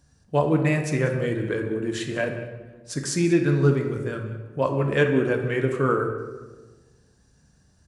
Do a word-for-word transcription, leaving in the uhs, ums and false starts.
What would Nancy have made of Edward if she had succeeded in living with him? What would Edward have made of her?